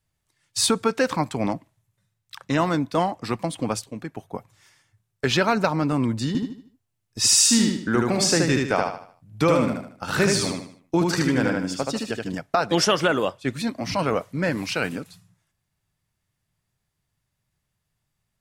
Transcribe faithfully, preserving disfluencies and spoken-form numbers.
Ce peut être un tournant. Et en même temps, je pense qu'on va se tromper. Pourquoi ? Gérald Darmanin nous dit, si le Conseil d'État donne raison au tribunal administratif, c'est-à-dire qu'il n'y a pas... On change la loi. On change la loi. Mais, mon cher Elliott,